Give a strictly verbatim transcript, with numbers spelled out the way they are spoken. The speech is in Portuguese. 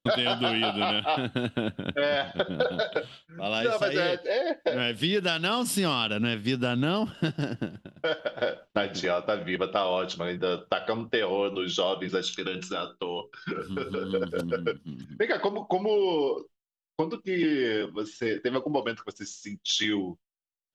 não tenha doído, né? É. Falar não, isso aí. É, é... Não é vida não, senhora? Não é vida não? Tadinha, ela tá viva, tá ótima. Ainda tacando terror nos jovens aspirantes a ator. Vem cá, como, como... Quando que você... Teve algum momento que você se sentiu